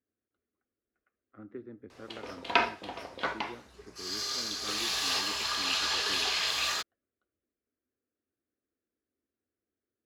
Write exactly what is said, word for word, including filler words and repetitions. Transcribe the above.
Antes de empezar la campaña contra Castilla, se produjo un cambio simbólico significativo.